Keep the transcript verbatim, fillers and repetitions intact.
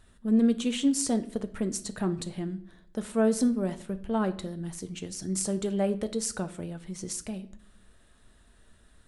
When the magician sent for the prince to come to him, the frozen breath replied to the messengers and so delayed the discovery of his escape.